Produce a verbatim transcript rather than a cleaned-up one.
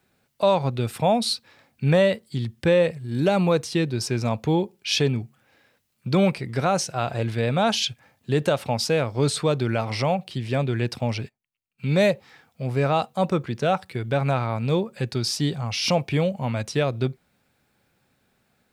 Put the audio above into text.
hors de France, mais il paie la moitié de ses impôts chez nous. Donc, grâce à L V M H, l'État français reçoit de l'argent qui vient de l'étranger. Mais on verra un peu plus tard que Bernard Arnault est aussi un champion en matière de